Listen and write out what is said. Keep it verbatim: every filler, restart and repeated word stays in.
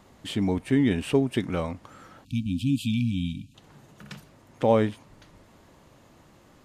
事務專員蘇植良，太平紳士係代